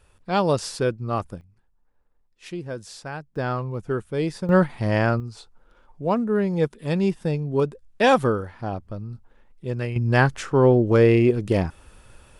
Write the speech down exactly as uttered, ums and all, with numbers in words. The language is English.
Alice said nothing. She had sat down with her face in her hands, wondering if anything would ever happen in a natural way again.